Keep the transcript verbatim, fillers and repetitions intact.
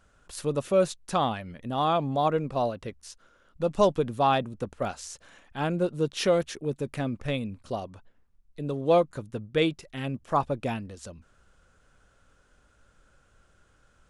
For the first time in our modern politics, the pulpit vied with the press, and the, the church with the campaign club, in the work of debate and propagandism.